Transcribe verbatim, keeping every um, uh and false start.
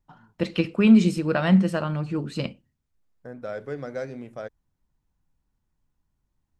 perché il quindici sicuramente saranno chiusi. E dai, poi magari mi fai